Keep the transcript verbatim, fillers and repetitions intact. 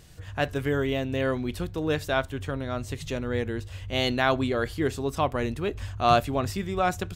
at the very end there, and we took the lift after turning on six generators, and now we are here. So let's hop right into it. Uh, if you want to see the last episode